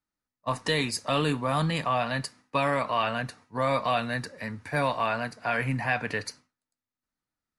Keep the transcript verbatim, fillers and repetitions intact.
Of these, only Walney Island, Barrow Island, Roe Island and Pearl Island are inhabited.